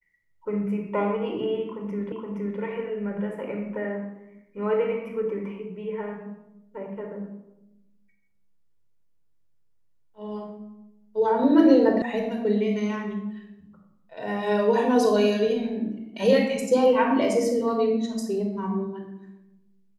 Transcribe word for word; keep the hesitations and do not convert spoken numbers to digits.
كنتي بتعملي ايه؟ كنتي كنتي بتروحي المدرسة امتى؟ المواد اللي انتي كنتي بتحبيها، هكذا. اه، هو عموما المدرسة حياتنا كلنا يعني. آه واحنا صغيرين، هي تحسيها العامل الأساسي اللي هو بيبني شخصيتنا عموما.